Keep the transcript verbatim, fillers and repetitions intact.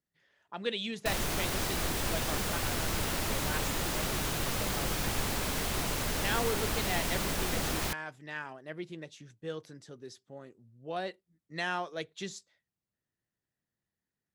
I'm gonna use that to transition into like our last. Now we're looking at everything that you have now and everything that you've built until this point. What now? Like just